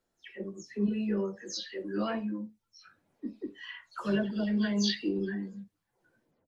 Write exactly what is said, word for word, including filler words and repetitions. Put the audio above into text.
שהם רוצים להיות, איפה שהם לא היו. כל הדברים האנושיים האלה.